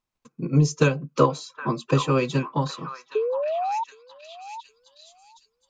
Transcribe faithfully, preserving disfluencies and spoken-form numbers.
Mister Doss on Special Agent Awesome.